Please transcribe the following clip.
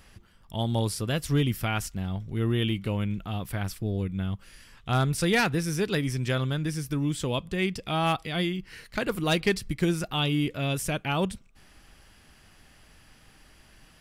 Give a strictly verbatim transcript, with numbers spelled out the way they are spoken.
almost. So that's really fast now. We're really going uh, fast forward now. Um, so yeah, this is it, ladies and gentlemen. This is the Russo update. Uh, I kind of like it because I uh, set out